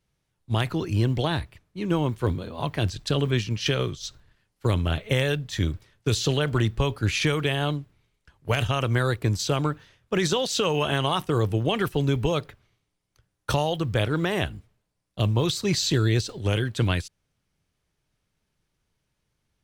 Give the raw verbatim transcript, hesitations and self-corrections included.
Michael Ian Black. You know him from all kinds of television shows, from uh, Ed to the Celebrity Poker Showdown, Wet Hot American Summer. But he's also an author of a wonderful new book called A Better Man, a mostly serious letter to my